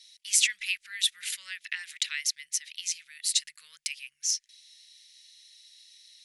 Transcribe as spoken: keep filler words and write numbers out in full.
Eastern papers were full of advertisements of easy routes to the gold diggings.